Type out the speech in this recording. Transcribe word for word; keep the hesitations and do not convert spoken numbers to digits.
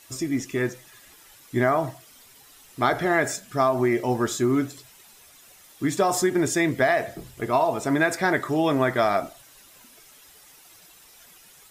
see these kids, you know, my parents probably oversoothed. We used to all sleep in the same bed, like all of us. I mean, that's kind of cool and like a